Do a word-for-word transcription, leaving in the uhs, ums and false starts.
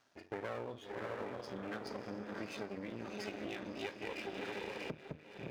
Esperados, ahora la enseñanza de un juicio divino seguían día a día.